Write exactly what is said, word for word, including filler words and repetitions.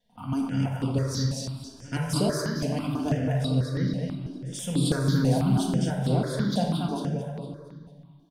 I might have the business answers, I might have the best listening. Sometimes they are, sometimes they are, sometimes they are.